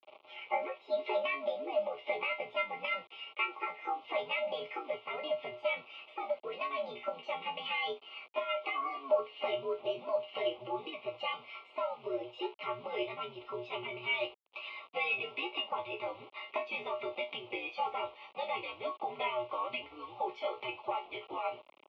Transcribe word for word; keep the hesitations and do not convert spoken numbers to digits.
mức chín phẩy năm đến mười một phẩy ba phần trăm một năm, tăng khoảng không phẩy năm đến không phẩy sáu điểm phần trăm so với cuối năm hai nghìn không trăm hai mươi hai và cao hơn một phẩy một đến một phẩy bốn điểm phần trăm so với trước tháng mười năm hai nghìn không trăm hai mươi hai. Về điều tiết thanh khoản hệ thống, các chuyên gia phân tích kinh tế cho rằng ngân hàng nhà nước cũng đang có định hướng hỗ trợ thanh khoản nhất quán.